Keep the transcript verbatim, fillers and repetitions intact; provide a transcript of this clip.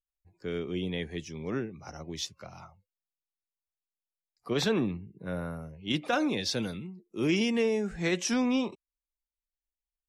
그 의인의 회중을 말하고 있을까? 그것은 어, 이 땅에서는 의인의 회중이